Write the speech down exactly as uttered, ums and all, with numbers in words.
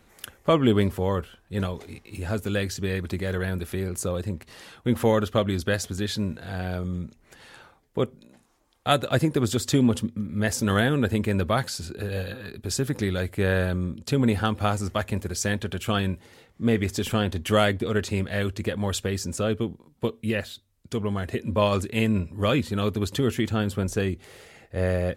Probably wing forward. You know, he has the legs to be able to get around the field. So I think wing forward is probably his best position. Um, but I think there was just too much messing around, I think, in the backs, uh, specifically, like um, too many hand passes back into the centre to try and, maybe it's just trying to drag the other team out to get more space inside, but but yet Dublin weren't hitting balls in right. You know, there was two or three times when, say, uh,